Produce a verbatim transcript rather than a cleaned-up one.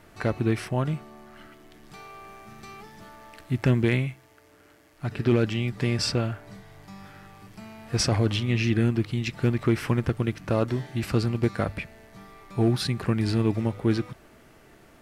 capa do iPhone. E também aqui do ladinho tem essa essa rodinha girando aqui, indicando que o iPhone está conectado e fazendo backup ou sincronizando alguma coisa.